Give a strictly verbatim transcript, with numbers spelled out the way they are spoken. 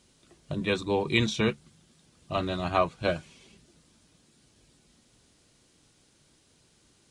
and just go insert, and then I have hair.